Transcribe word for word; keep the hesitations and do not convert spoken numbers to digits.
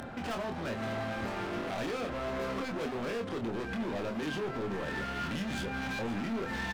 et quarante mètres. Par ailleurs, prévoyons être de retour à la maison pour Noël. Lise, en ville.